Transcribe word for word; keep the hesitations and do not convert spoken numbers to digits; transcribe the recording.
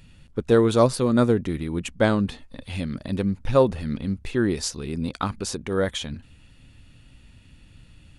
But there was also another duty which bound him and impelled him imperiously in the opposite direction.